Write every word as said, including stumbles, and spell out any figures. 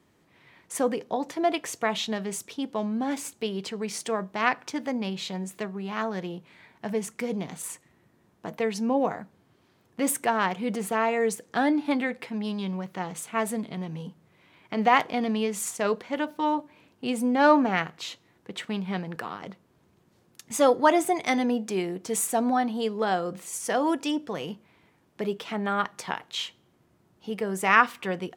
So the ultimate expression of his people must be to restore back to the nations the reality of his goodness. But there's more. This God who desires unhindered communion with us has an enemy, and that enemy is so pitiful, he's no match between him and God. So what does an enemy do to someone he loathes so deeply, but he cannot touch? He goes after the